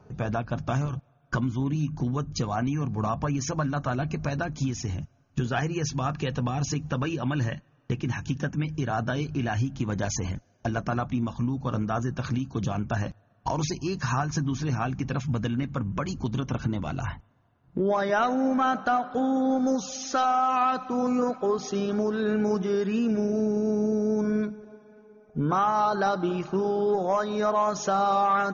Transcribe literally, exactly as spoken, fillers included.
पैदा करता है और कमजोरी, कुव्वत, जवानी और बुढ़ापा ये सब अल्लाह ताला के पैदा किए से है, जो ज़ाहिरी असबाब के एतबार से एक तबई अमल है लेकिन हकीकत में इरादा-ए इलाही की वजह से है। अल्लाह ताला अपनी मखलूक और अंदाज़े तख्लीक को जानता है और उसे एक हाल से दूसरे हाल की तरफ बदलने पर बड़ी कुदरत रखने वाला है। वयौम तक़ूमुस्साअतु युक़सिमुल मुजरिमून मा लबिथू गैर साअत